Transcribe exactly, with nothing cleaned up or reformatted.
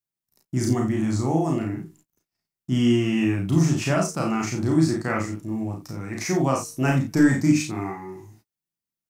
із мобілізованими. І дуже часто наші друзі кажуть, ну от, якщо у вас навіть теоретично